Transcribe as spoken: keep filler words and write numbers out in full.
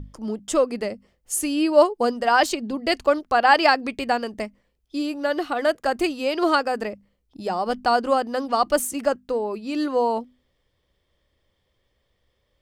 ಮುಚ್ಚೋಗಿದೆ. CEO. ಒಂದ್ರಾಶಿ ದುಡ್ಡೆತ್ಕೊಂಡ್ ಪರಾರಿ ಆಗ್ಬಿಟಿದಾನಂತೆ. ಈಗ ನನ್ ಹಣದ್ ಕಥೆ ಏನು ಹಾಗಾದ್ರೆ? ಯಾವತ್ತಾದ್ರೂ ಅದ್ ನಂಗ್ ವಾಪಸ್ ಸಿಗತ್ತೋ ಇಲ್ವೋ?